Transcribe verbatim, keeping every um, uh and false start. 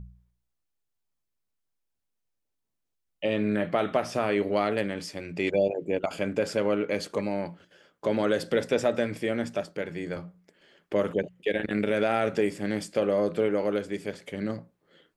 En Nepal pasa igual en el sentido de que la gente se vuelve, es como, como les prestes atención, estás perdido. Porque te quieren enredar, te dicen esto, lo otro, y luego les dices que no.